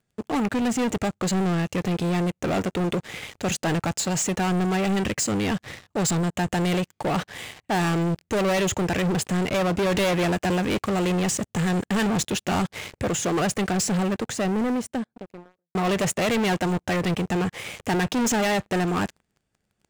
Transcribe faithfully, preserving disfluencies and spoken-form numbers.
on kyllä silti pakko sanoa, että jotenkin jännittävältä tuntui torstaina katsoa sitä Anna-Maija Henrikssonia osana tätä nelikkoa. Ähm, puolueen eduskuntaryhmästähän Eva Biaudet vielä tällä viikolla linjasi, että hän, hän vastustaa perussuomalaisten kanssa hallitukseen menemistä. Mä olin tästä eri mieltä, mutta jotenkin tämä, tämäkin sai ajattelemaan, että